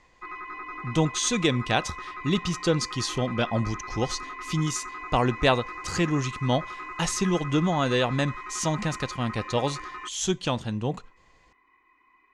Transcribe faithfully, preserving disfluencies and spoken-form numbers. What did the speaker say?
Donc ce game quatre, les Pistons qui sont ben, en bout de course finissent par le perdre très logiquement, assez lourdement hein, d'ailleurs même cent quinze à quatre-vingt-quatorze, ce qui entraîne donc